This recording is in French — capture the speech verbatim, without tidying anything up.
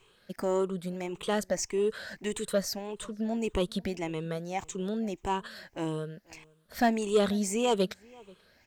école ou d'une même classe parce que de toute façon, tout le monde n'est pas équipé de la même manière, tout le monde n'est pas euh, familiarisé avec